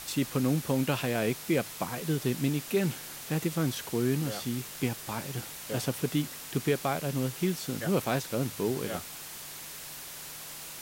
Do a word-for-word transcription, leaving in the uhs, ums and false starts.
sige, på nogle punkter har jeg ikke bearbejdet det, men igen, hvad er det for en skrøne ja. at sige bearbejdet? Ja. Altså fordi du bearbejder noget hele tiden. Ja. Nu har jeg faktisk skrevet en bog, eller? Ja.